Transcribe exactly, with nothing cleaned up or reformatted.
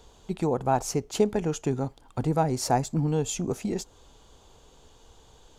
Det gjort var et sæt cembalo-stykker, og det var i seksten syvogfirs.